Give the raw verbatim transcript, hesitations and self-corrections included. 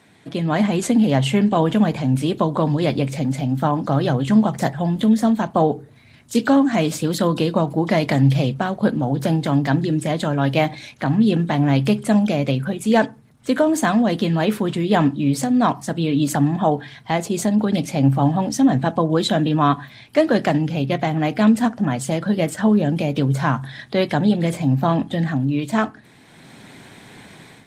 健委喺星期日宣布，將會停止報告每日疫情情況，改由中國疾控中心發布。浙江係少數幾個估計近期包括冇症狀感染者在內嘅感染病例激增嘅地區之一。浙江省衛健委副主任余新樂十二月二十五號喺一次新冠疫情防控新聞發佈會上邊話，根據近期嘅病例監測同埋社區嘅抽樣嘅調查，對感染嘅情況進行預測。